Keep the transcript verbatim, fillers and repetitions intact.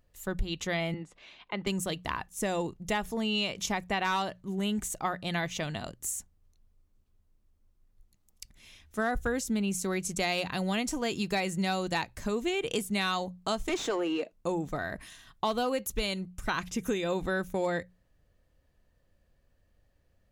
for patrons and things like that. So definitely check that out. Links are in our show notes. For our first mini story today, I wanted to let you guys know that COVID is now officially over. Although it's been practically over for